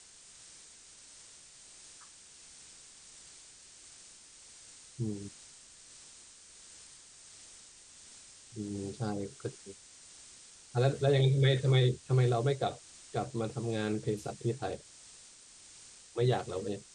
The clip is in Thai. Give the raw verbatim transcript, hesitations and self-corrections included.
อืมอืมใช่ก็จริงอ่ะแล้วแล้วอย่างนี้ทำไมทำไมทำไมเราไม่กลับกลับมาทำงานเภสัชที่ไทยไม่อยากแล้วเนี่ย